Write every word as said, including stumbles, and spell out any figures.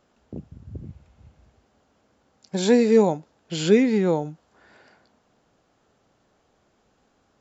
живем живем